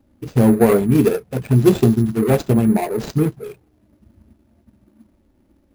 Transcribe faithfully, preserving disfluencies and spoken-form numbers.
With no worry needed, it transitions into the rest of my model smoothly.